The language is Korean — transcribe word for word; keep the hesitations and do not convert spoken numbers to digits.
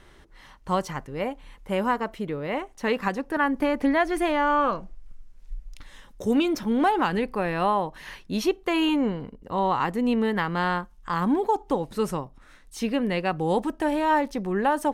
더 자두의 대화가 필요해. 저희 가족들한테 들려주세요. 고민 정말 많을 거예요. 이십 대인 어, 아드님은 아마 아무것도 없어서 지금 내가 뭐부터 해야 할지 몰라서